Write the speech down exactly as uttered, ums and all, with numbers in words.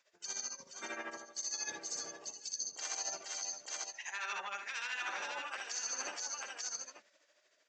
How I got